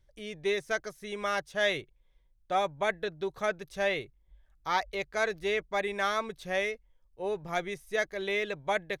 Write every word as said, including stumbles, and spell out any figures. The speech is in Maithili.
ई देशक सीमा छै, तऽ बड्ड दुखद छै आ एकर जे परिणाम छै ओ भविष्यक लेल बड्ड